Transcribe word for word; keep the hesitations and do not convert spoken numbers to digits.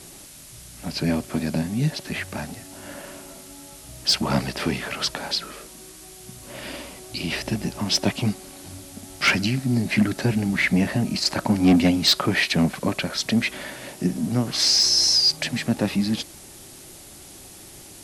Na co ja odpowiadałem: jesteś, Panie. Słuchamy Twoich rozkazów. I wtedy on z takim przedziwnym, filuternym uśmiechem i z taką niebiańskością w oczach, z czymś, no, z czymś metafizycznym,